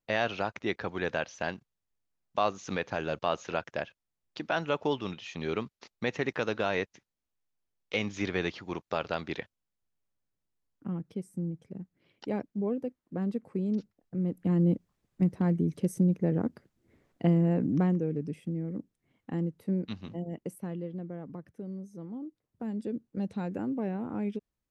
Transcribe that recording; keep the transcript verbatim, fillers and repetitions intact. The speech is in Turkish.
Eğer rock diye kabul edersen bazısı metaller, bazısı rock der. Ki ben rock olduğunu düşünüyorum. Metallica da gayet en zirvedeki gruplardan biri. Aa, kesinlikle. Ya bu arada bence Queen me- yani metal değil, kesinlikle rock. Ee, ben de öyle düşünüyorum. Yani tüm Hı hı. e, eserlerine bera- baktığımız zaman bence metalden bayağı ayrı.